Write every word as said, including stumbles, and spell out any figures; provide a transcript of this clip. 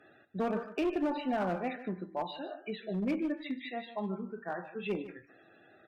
Door het internationale recht toe te passen is onmiddellijk succes van de routekaart verzekerd.